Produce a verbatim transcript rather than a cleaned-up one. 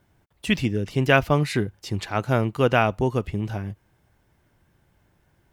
具体的添加方式请查看各大播客平台。